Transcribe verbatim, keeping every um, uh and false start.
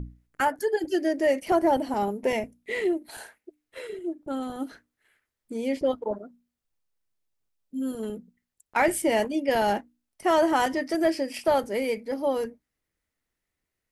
啊，对对对对对，跳跳糖，对，嗯，你一说我，嗯，而且那个跳跳糖就真的是吃到嘴里之后，